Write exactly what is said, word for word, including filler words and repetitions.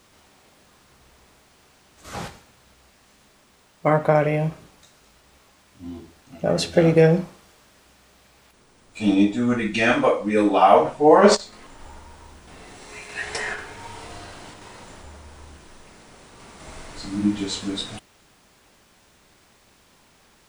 Mark Audio. Mm, that was pretty good. Can you do it again, but real loud for us? Somebody just whispered.